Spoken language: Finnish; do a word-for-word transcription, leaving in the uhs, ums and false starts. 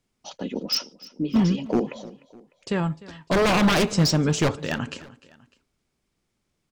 johtajuus, mitä mm. siihen kuuluu. Se on. Olla oma itsensä myös johtajanakin.